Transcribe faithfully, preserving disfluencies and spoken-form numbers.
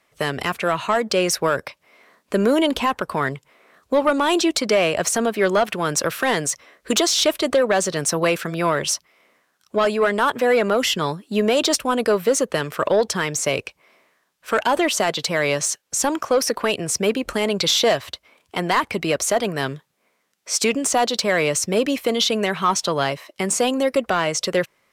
them after a hard day's work. The Moon in Capricorn will remind you today of some of your loved ones or friends who just shifted their residence away from yours. While you are not very emotional, you may just want to go visit them for old time's sake. For other Sagittarius, some close acquaintance may be planning to shift, and that could be upsetting them. Student Sagittarius may be finishing their hostel life and saying their goodbyes to their